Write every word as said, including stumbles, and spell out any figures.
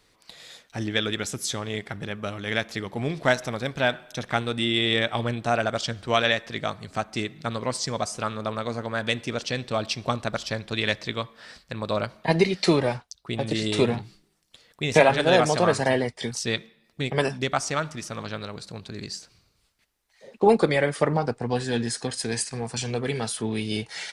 a livello di prestazioni cambierebbero l'elettrico. Comunque stanno sempre cercando di aumentare la percentuale elettrica, infatti l'anno prossimo passeranno da una cosa come venti per cento al cinquanta per cento di elettrico nel motore. Addirittura, Quindi, addirittura. quindi Cioè stanno la facendo metà dei del passi motore sarà avanti. elettrico. Sì, La quindi metà- dei passi avanti li stanno facendo da questo punto di vista. Comunque mi ero informato a proposito del discorso che stavamo facendo prima sui